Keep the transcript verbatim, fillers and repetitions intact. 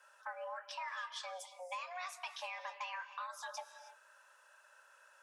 For more care options than respite care, but they are also to